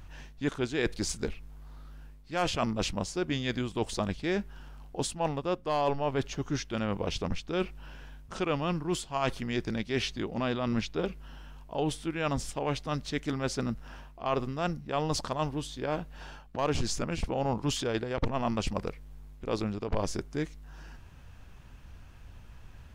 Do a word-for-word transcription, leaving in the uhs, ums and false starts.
yıkıcı etkisidir. Yaş Anlaşması bin yedi yüz doksan iki, Osmanlı'da dağılma ve çöküş dönemi başlamıştır. Kırım'ın Rus hakimiyetine geçtiği onaylanmıştır. Avusturya'nın savaştan çekilmesinin ardından yalnız kalan Rusya barış istemiş ve onun Rusya ile yapılan anlaşmadır. Biraz önce de bahsettik.